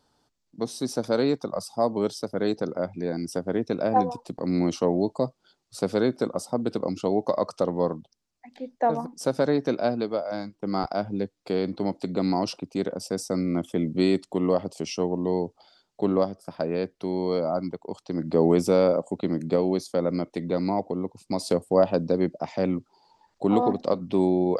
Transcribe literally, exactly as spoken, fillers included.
بصي، سفرية الأصحاب غير سفرية الأهل. يعني سفرية الأهل دي طبعا. بتبقى مشوقة، وسفرية الأصحاب بتبقى مشوقة أكتر برضه. اكيد سف- طبعا. سفرية الأهل بقى أنت مع أهلك، أنتوا ما بتتجمعوش كتير أساسا في البيت، كل واحد في شغله، كل واحد في حياته. عندك أخت متجوزة، أخوك متجوز، فلما بتتجمعوا كلكم في مصيف واحد ده بيبقى حلو. كلكم اه. بتقضوا